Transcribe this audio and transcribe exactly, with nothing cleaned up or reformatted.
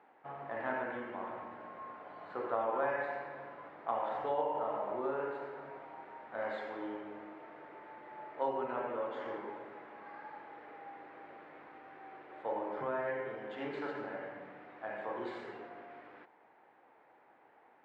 and have a new mind. So direct our thought, our words, as we open up your truth. For we pray in Jesus' name and for His sake.